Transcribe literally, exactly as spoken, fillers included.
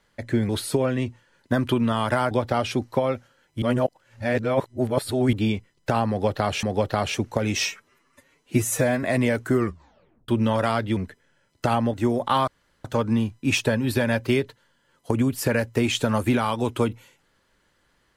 nekünk szólni, nem tudná a rágatásukkal, janya, de a uvaszóigi támogatás magatásukkal is, hiszen enélkül tudna a rádiunk támogató átadni Isten üzenetét, hogy úgy szerette Isten a világot, hogy